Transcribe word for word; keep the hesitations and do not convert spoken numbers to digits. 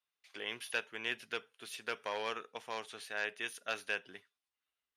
claims that we need the, to see the power of our societies as deadly.